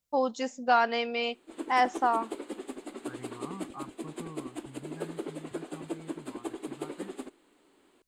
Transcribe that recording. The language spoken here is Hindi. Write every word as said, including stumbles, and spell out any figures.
हो जिस गाने में ऐसा। अरे वाह, आपको तो हिंदी गाने सुनने का शौक है, ये तो बहुत अच्छी बात है।